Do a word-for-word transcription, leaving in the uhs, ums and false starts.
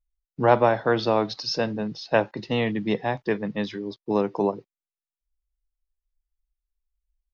Rabbi Herzog's descendants have continued to be active in Israel's political life.